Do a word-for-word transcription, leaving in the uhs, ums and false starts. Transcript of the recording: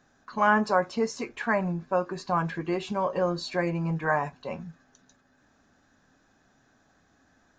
Klein's artistic training focused on traditional illustrating and drafting.